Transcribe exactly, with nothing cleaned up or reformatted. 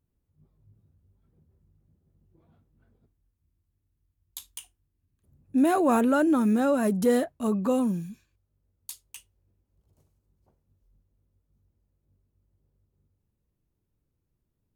Mẹ́wàá lọ́nà mẹ́wàá jẹ́ ọgọ́rùn-ún.